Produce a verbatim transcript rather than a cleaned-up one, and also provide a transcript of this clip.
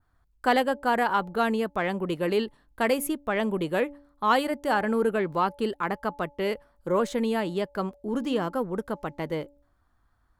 கலகக்கார ஆப்கானிய பழங்குடிகளில் கடைசிப் பழங்குடிகள் ஆயிரத்து அறுநூறுகள் வாக்கில் அடக்கப்பட்டு ரோஷனியா இயக்கம் உறுதியாக ஒடுக்கப்பட்டது.